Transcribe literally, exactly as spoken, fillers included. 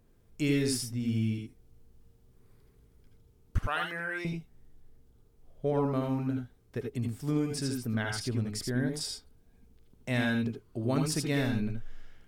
is the primary hormone that influences the masculine experience. And once again,